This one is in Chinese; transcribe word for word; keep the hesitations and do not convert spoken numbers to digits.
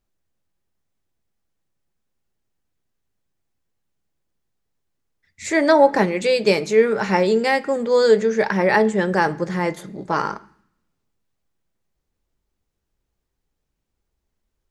是，那我感觉这一点其实还应该更多的就是还是安全感不太足吧。